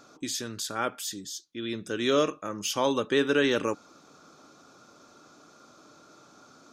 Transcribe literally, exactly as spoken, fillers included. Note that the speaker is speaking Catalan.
i sense absis, i l'interior amb sòl de pedra i arrebossat.